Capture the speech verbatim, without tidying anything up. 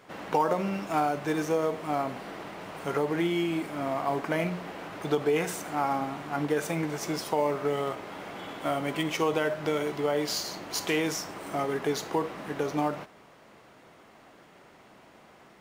Bottom uh, there is a uh, rubbery uh, outline to the base. uh, I'm guessing this is for uh, uh, making sure that the device stays uh, where it is put, it does not